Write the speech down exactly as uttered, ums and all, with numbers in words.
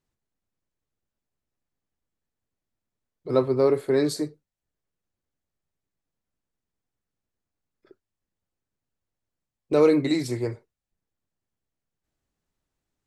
بيلعب في الدوري الفرنسي. دوري انجليزي كده.